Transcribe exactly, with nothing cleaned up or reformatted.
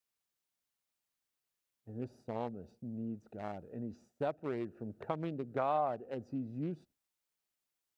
And this psalmist needs God, and he's separated from coming to God as he's used to.